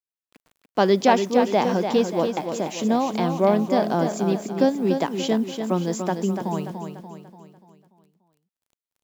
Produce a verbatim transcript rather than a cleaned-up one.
But the judge ruled that her case was exceptional and warranted a significant reduction from the starting point.